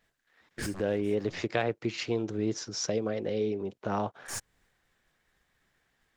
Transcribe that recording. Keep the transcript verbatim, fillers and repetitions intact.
E daí ele fica repetindo isso, say my name e tal.